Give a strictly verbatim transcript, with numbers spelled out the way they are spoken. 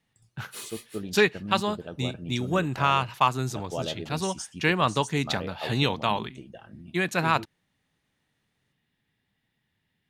所以他说你你问他发生什么事情，他说 Draymond 都可以讲得很有道理，因为在他的